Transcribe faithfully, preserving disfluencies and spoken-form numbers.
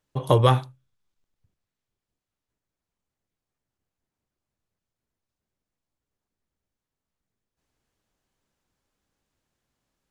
好吧，